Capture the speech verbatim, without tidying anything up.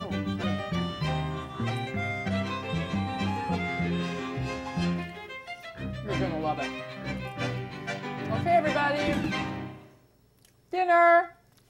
You're gonna love it. Okay, everybody. Dinner.